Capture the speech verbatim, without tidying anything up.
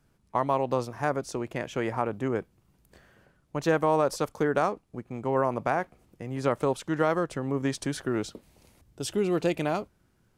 Our model doesn't have it, so we can't show you how to do it. Once you have all that stuff cleared out, we can go around the back and use our Phillips screwdriver to remove these two screws. The screws were taken out.